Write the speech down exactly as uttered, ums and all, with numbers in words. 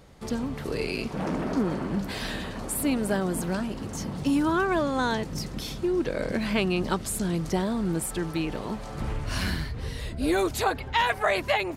Don't we? Hmm. Seems I was right. You are a lot cuter hanging upside down, Mister Beetle. You took everything